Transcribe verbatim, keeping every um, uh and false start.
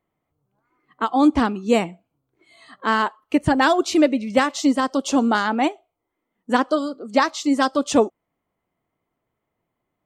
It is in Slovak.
A on tam je. A keď sa naučíme byť vďační za to, čo máme, za to, vďační za to, čo